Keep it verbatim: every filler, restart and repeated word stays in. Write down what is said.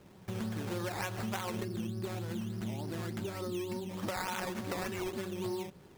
The rat found in the gutter, all their guttural cries can't even move.